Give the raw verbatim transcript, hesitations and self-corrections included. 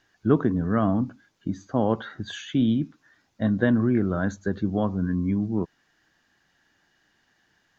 Looking around, he thought his sheep and then realized that he was in a new world.